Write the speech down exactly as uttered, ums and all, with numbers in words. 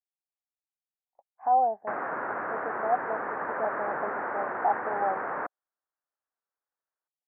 However, they did not work together in the show afterwards.